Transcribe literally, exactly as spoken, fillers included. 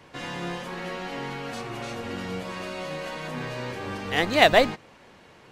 And yeah, they